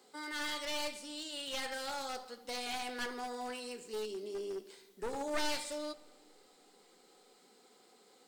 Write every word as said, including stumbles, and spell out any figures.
Una gresia tutte marmoni fini, due su